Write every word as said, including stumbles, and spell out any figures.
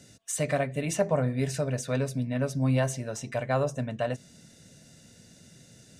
Se caracteriza por vivir sobre suelos mineros muy ácidos y cargados de metales.